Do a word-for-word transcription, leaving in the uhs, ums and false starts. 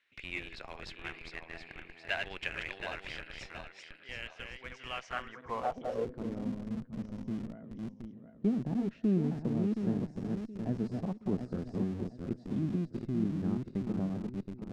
P U is always running, and then that will generate a lot of units. Yeah, so when's the last time you put... Yeah, that actually makes a lot of sense. As a software person, it's easy to not think about